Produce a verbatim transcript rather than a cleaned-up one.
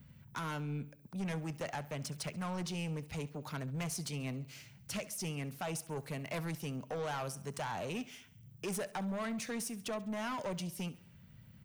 um, you know, with the advent of technology and with people kind of messaging and texting and Facebook and everything all hours of the day, is it a more intrusive job now, or do you think